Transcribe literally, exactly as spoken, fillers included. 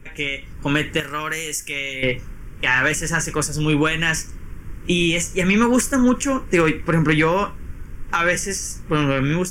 que comete errores, que, que a veces hace cosas muy buenas. Y, es, y a mí me gusta mucho, digo, por ejemplo, yo a veces, bueno, a mí me gusta